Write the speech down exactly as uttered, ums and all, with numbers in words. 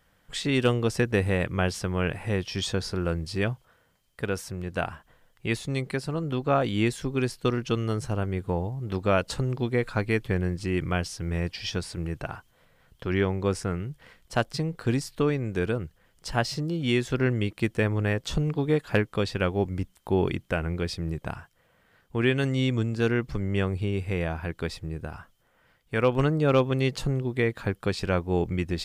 혹시 이런 것에 대해 말씀을 해 주셨을런지요? 그렇습니다. 예수님께서는 누가 예수 그리스도를 쫓는 사람이고 누가 천국에 가게 되는지 말씀해 주셨습니다. 두려운 것은 자칭 그리스도인들은 자신이 예수를 믿기 때문에 천국에 갈 것이라고 믿고 있다는 것입니다. 우리는 이 문제를 분명히 해야 할 것입니다. 여러분은 여러분이 천국에 갈 것이라고 믿으십니까?